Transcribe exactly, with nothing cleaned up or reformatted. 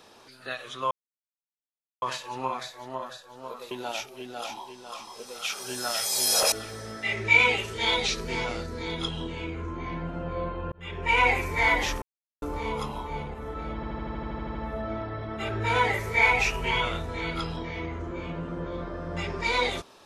that is lost, lost, lost, lost, lost. We love, we love, we love, what they truly love, we love. Truly love, come on. Come on. Truly love, come on.